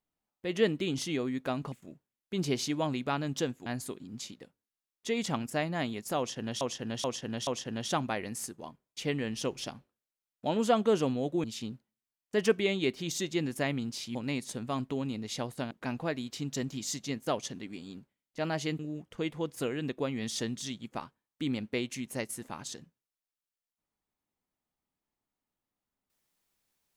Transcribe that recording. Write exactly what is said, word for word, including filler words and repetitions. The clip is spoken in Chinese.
被认定是由于港口府，并且希望黎巴嫩政府安所引起的。这一场灾难也造成了造成了造成了造成了上百人死亡，千人受伤。网络上各种蘑菇明星，在这边也替事件的灾民祈口内存放多年的硝酸，赶快厘清整体事件造成的原因，将那些推脱责任的官员绳之以法，避免悲剧再次发生。